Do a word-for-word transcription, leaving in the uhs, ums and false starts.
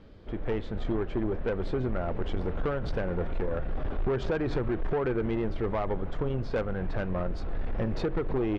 Patients who were treated with bevacizumab, which is the current standard of care, where studies have reported a median survival between seven and ten months, and typically